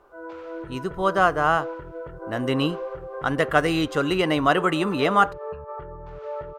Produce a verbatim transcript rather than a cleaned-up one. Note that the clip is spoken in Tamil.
இது போதாதா? நந்தினி, அந்த கதையை சொல்லி என்னை மறுபடியும் ஏமாற்ற